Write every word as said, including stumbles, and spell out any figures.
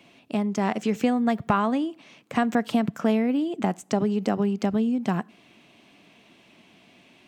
And uh, if you're feeling like Bali, come for Camp Clarity. That's w w w dot